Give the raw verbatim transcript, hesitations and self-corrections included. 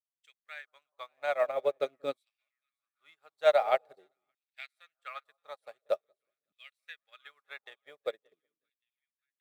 ଚୋପ୍ରା ଏବଂ କଙ୍ଗନା ରଣାୱତଙ୍କ ଦୁଇ ହଜାର ଆଠରେ ଫ୍ୟାଶନ୍ ଚଳଚ୍ଚିତ୍ର ସହିତ ଗଡ଼ସେ ବଲିଉଡରେ ଡେବ୍ୟୁ କରିଥିଲେ।